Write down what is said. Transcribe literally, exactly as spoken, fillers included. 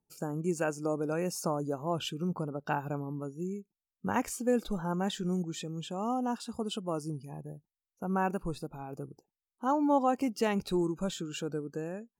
انگیز از لابلای سایه ها شروع میکنه به قهرمان بازی، مکسول تو همشون اون گوشه موشا نقش خودشو بازی میکرده. مثلا مرد پشت پرده بوده. همون موقع که جنگ تو اروپا شروع شده بوده،